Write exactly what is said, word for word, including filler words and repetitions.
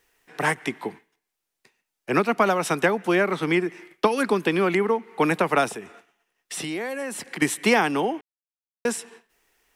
práctico. En otras palabras, Santiago podía resumir todo el contenido del libro con esta frase: si eres cristiano, eres